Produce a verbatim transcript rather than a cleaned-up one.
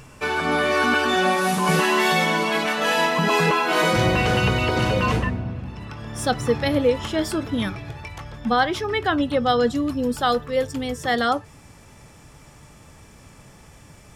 सबसे पहले शह सुर्खियां। बारिशों में कमी के बावजूद न्यू साउथ वेल्स में सैलाब।